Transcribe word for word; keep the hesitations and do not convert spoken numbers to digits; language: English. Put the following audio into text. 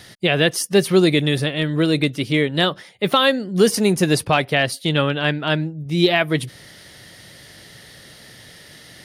Yeah, that's that's really good news and really good to hear. Now, if I'm listening to this podcast, you know, and I'm I'm the average